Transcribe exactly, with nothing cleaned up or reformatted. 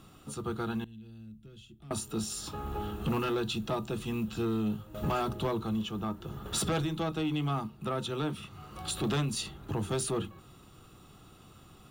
pe care ne le dă și astăzi, în unele citate fiind mai actual ca niciodată. Sper din toată inima, dragi elevi, studenți, profesori,